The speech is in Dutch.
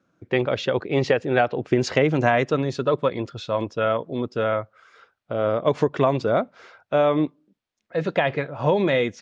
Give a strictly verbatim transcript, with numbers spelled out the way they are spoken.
Ik denk als je ook inzet inderdaad op winstgevendheid, dan is het ook wel interessant uh, om het, uh, uh, ook voor klanten. Um, even kijken, Homemade.